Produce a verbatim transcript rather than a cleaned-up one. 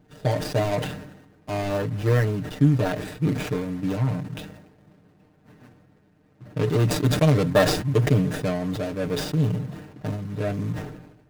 plots out our journey to that future and beyond. It, it's it's one of the best looking films I've ever seen, and um,